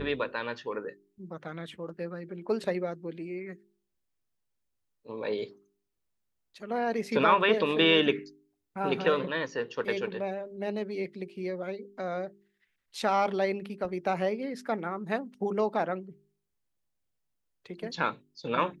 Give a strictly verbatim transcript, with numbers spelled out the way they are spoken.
भी बताना छोड़ दे। बताना छोड़ दे भाई, बिल्कुल सही बात बोली है भाई। चलो यार इसी सुनाओ बात भाई, पे तुम भी फिर। लिख हाँ लिखे हाँ, होगे ना ऐसे छोटे एक छोटे। मैं मैंने भी एक लिखी है भाई। अ, चार लाइन की कविता है ये, इसका नाम है फूलों का रंग। ठीक है। अच्छा, सुनाओ। हाँ,